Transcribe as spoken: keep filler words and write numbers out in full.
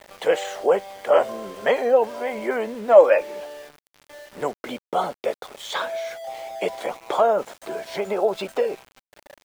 te souhaite un merveilleux Noël. N'oublie pas d'être sage et de faire preuve de générosité.